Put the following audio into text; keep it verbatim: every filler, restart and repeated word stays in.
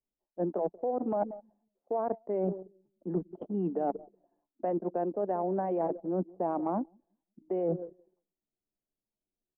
într-o formă foarte lucidă, pentru că întotdeauna i-a ținut seama de